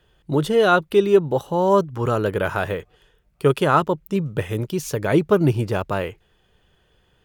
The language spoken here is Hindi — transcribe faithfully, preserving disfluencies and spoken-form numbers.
मुझे आपके लिए बहुत बुरा लग रहा है क्योंकि आप अपनी बहन की सगाई पर नहीं जा पाए।